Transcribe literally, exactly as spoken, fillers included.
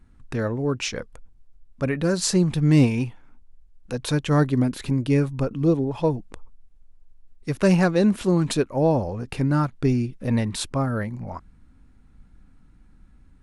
their lordship. But it does seem to me that such arguments can give but little hope. If they have influence at all, it cannot be an inspiring one.